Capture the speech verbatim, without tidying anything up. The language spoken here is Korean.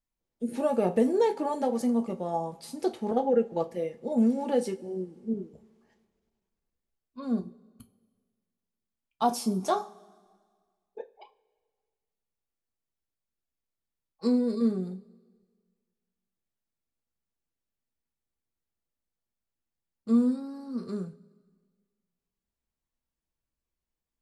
그러니까 맨날 그런다고 생각해봐. 진짜 돌아버릴 것 같아. 어, 우울해지고. 응. 응. 아, 진짜? 응, 응. 음, 응.